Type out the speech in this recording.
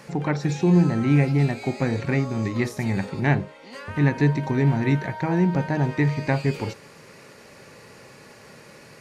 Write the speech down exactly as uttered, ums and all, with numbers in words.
enfocarse solo en la Liga y en la Copa del Rey, donde ya están en la final. El Atlético de Madrid acaba de empatar ante el Getafe por